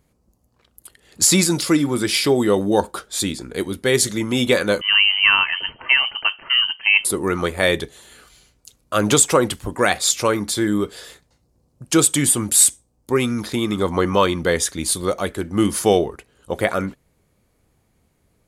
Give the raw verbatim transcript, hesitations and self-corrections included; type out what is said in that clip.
Season three was a show your work season. It was basically me getting out that were in my head and just trying to progress, trying to just do some spring cleaning of my mind, basically, so that I could move forward. Okay, and